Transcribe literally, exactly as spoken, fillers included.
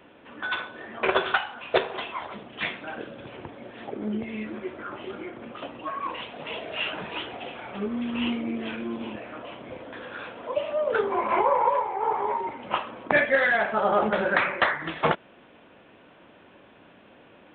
Good girl.